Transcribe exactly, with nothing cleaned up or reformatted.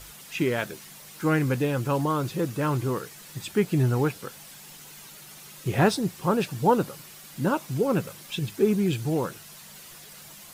she added, drawing Madame Valmont's head down to her and speaking in a whisper. "He hasn't punished one of them, not one of them, since baby was born.